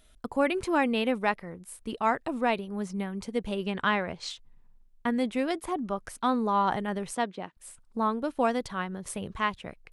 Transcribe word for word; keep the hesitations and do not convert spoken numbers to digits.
According to our native records, the art of writing was known to the pagan Irish, and the Druids had books on law and other subjects long before the time of Saint Patrick.